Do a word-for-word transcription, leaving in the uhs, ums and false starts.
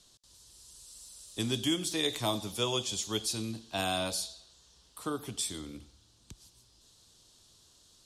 In the Domesday account, the village is written as Kirkatune.